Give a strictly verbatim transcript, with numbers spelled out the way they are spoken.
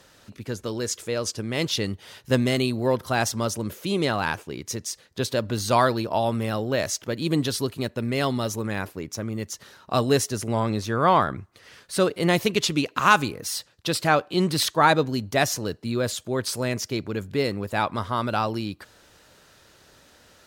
because the list fails to mention the many world-class Muslim female athletes. It's just a bizarrely all-male list. But even just looking at the male Muslim athletes, I mean, it's a list as long as your arm. So, and I think it should be obvious just how indescribably desolate the U S sports landscape would have been without Muhammad Ali.